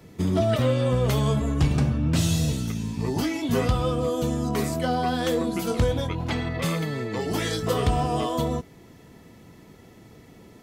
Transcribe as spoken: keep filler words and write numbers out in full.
Oh, we know the sky's the limit.